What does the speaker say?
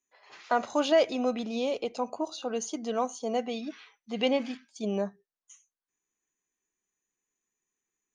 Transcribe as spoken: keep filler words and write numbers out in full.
Un projet immobilier est en cours sur le site de l'ancienne abbaye des bénédictines.